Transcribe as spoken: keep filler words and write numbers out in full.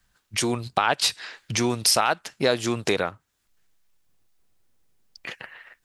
जून पांच, जून सात या जून तेरह?